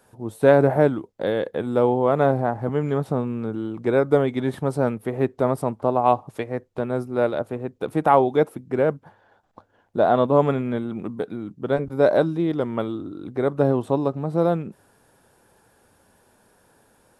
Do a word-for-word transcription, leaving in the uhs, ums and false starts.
والسعر حلو. آه، لو انا هممني مثلا الجراب ده ما يجيليش مثلا في حتة مثلا طالعة، في حتة نازلة، لا في حتة في تعوجات في الجراب، لا انا ضامن ان الب- البراند ده قال لي لما الجراب ده هيوصل لك مثلا